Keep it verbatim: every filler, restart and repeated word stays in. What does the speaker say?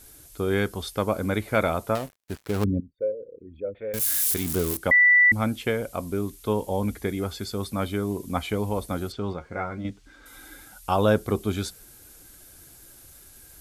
To je postava Emericha Ratha, českého Němce, lyžaře, který byl kamarádem Hanče a byl to on, který vlastně se ho snažil, našel ho a snažil se ho zachránit, ale protože